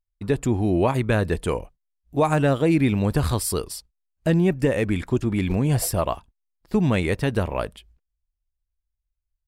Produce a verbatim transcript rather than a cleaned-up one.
عقيدته وعبادته. وعلى غير المتخصص أن يبدأ بالكتب الميسرة ثم يتدرج.